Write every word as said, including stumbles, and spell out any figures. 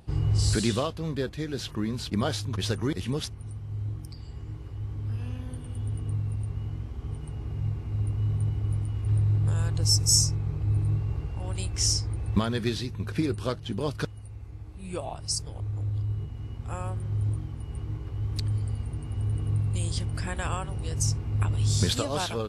Für die Wartung der Telescreens, die meisten... Mister Green, ich muss... Ah, das ist... auch nix. Meine Visiten... Viel praktisch, sie braucht... Ja, ist in Ordnung. Ähm... Nee, ich habe keine Ahnung jetzt. Aber hier Mister war doch